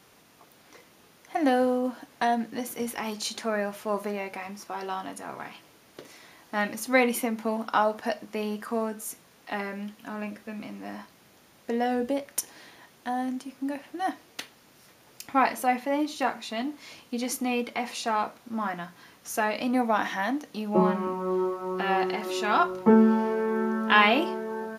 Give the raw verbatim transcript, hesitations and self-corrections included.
Hello, um, this is a tutorial for Video Games by Lana Del Rey. Um, it's really simple. I'll put the chords, um, I'll link them in the below bit and you can go from there. Right, so for the introduction you just need F sharp minor. So in your right hand you want uh, F sharp, A,